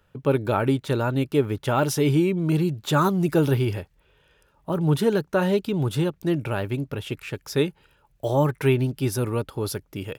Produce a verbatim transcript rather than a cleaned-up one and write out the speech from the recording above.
पर गाड़ी चलाने के विचार से ही मेरी जान निकल रही है और मुझे लगता है कि मुझे अपने ड्राइविंग प्रशिक्षक से और ट्रेनिंग की ज़रूरत हो सकती है।